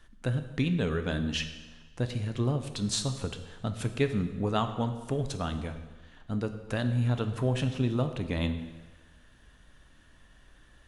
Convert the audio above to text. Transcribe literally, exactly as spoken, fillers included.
There had been no revenge, that he had loved and suffered and forgiven without one thought of anger, and that then he had unfortunately loved again.